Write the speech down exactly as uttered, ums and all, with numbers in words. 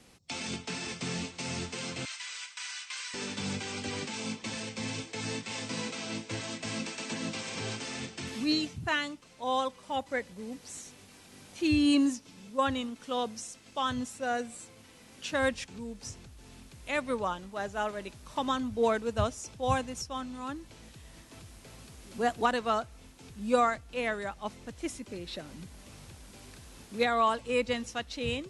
We thank all corporate groups, teams, running clubs, sponsors, church groups, everyone who has already come on board with us for this fun run, whatever your area of participation. We are all agents for change.